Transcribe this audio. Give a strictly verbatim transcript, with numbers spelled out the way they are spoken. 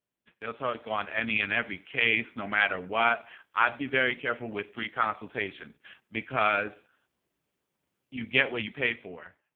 They'll talk on any and every case, no matter what. I'd be very careful with free consultations because you get what you pay for.